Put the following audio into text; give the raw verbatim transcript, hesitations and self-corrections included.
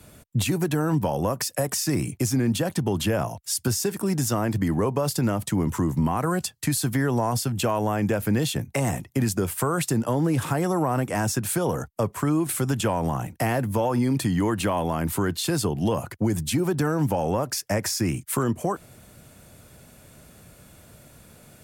Juvederm Volux X C is an injectable gel specifically designed to be robust enough to improve moderate to severe loss of jawline definition. And it is the first and only hyaluronic acid filler approved for the jawline. Add volume to your jawline for a chiseled look with Juvederm Volux X C. For important